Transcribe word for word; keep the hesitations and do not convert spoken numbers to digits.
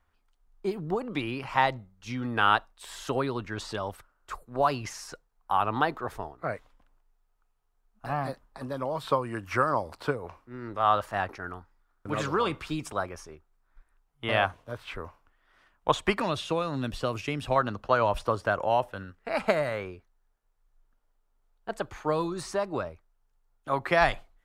It would be had you not soiled yourself twice on a microphone. Right. And, and then also your journal, too. Mm, oh, the fat journal. Another which is really one. Pete's legacy. Yeah. yeah. That's true. Well, speaking of soiling themselves, James Harden in the playoffs does that often. Hey. That's a pros segue. Okay.